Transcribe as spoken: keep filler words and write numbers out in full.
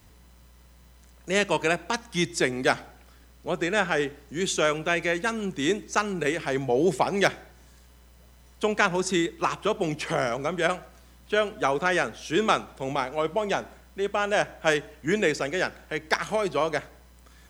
呢一個嘅咧不潔淨嘅，我哋咧係與上帝嘅恩典真理係冇份嘅，中間好似立咗埲牆咁樣，將猶太人選民同埋外邦人呢班咧係遠離神嘅人係隔開咗嘅。